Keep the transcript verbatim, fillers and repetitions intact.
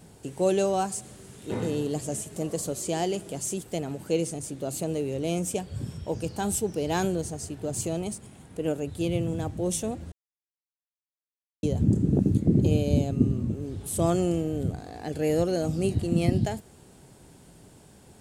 Psicólogas y las asistentes sociales que asisten a mujeres en situación de violencia o que están superando esas situaciones, pero requieren un apoyo. Eh, son alrededor de dos mil quinientas